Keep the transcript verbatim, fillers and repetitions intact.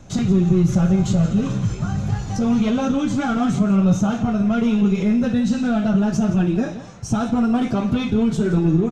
will be starting shortly. So உங்களுக்கு எல்லா ரூல்ஸ்மே announce பண்ணோம். நம்ம ஸ்டார்ட் பண்ணது மாதிரி உங்களுக்கு எந்த டென்ஷனுமே வேண்டாம், ரிலாக்ஸாக இருக்கலாம். நீங்கள் ஸ்டார்ட் பண்ணது மாதிரி கம்ப்ளீட் ரூல்ஸ் சொல்லிட்டு உங்களுக்கு